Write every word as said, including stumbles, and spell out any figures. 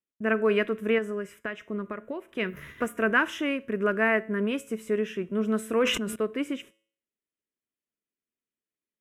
Дорогой, я тут врезалась в тачку на парковке. Пострадавший предлагает на месте все решить. Нужно срочно сто тысяч